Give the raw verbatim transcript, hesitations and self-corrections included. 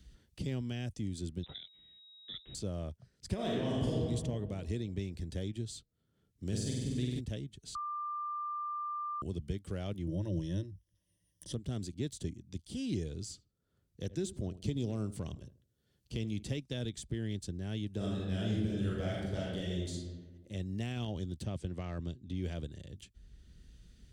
Cam Matthews has been it's, uh, it's kind of like Ron Polk used to talk about hitting being contagious. Missing can be contagious. With a big crowd, you want to win. Sometimes it gets to you. The key is, at this point, can you learn from it? Can you take that experience and now you've done it, now you've been there back-to-back games, and now in the tough environment, do you have an edge?